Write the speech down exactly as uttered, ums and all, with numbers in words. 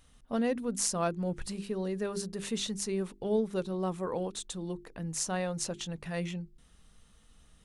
On Edward's side, more particularly, there was a deficiency of all that a lover ought to look and say on such an occasion.